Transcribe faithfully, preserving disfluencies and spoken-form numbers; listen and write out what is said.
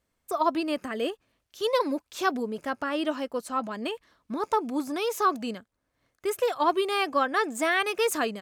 त्यस अभिनेताले किन मुख्य भूमिका पाइरहेको छ भन्ने म त बुझ्नै सक्दिनँ। त्यसले अभिनय गर्न जानेकै छैन।